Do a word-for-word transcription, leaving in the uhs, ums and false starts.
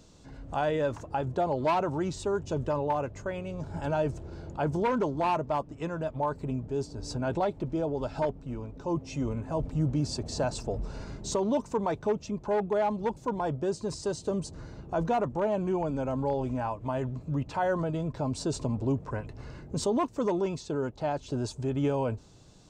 I have, I've done a lot of research, I've done a lot of training, and I've, I've learned a lot about the internet marketing business, and I'd like to be able to help you and coach you and help you be successful. So look for my coaching program, look for my business systems. I've got a brand new one that I'm rolling out, my retirement income system blueprint. And so look for the links that are attached to this video, and